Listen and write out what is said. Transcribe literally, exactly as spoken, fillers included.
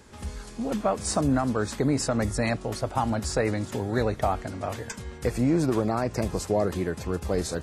What about some numbers? Give me some examples of how much savings we're really talking about here. If you use the Rinnai tankless water heater to replace a